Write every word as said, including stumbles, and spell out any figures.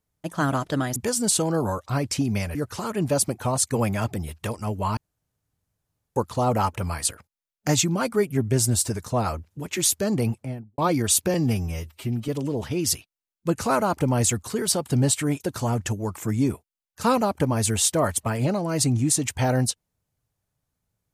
iCloud optimized. Business owner or I T manager, your cloud investment costs going up and you don't know why? Or Cloud Optimizer. As you migrate your business to the cloud, what you're spending and why you're spending it can get a little hazy. But Cloud Optimizer clears up the mystery, the cloud to work for you. Cloud Optimizer starts by analyzing usage patterns